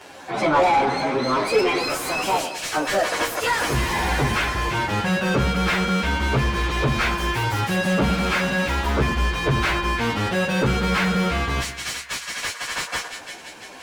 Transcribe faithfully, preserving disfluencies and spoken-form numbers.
Two minutes, okay, I'm good. Let's go!